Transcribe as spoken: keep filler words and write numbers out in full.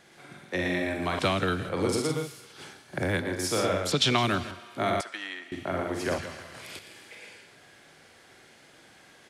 and my daughter, Elizabeth. And it's uh, such an honor uh, to be uh, with y'all.